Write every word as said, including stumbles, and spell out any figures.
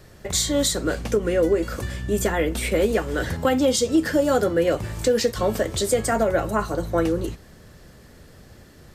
吃什么都没有胃口，一家人全阳了，关键是一颗药都没有。这个是糖粉，直接加到软化好的黄油里。